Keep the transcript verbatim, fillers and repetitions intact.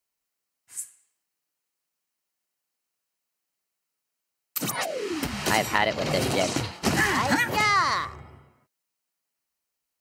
I've had it with this shit.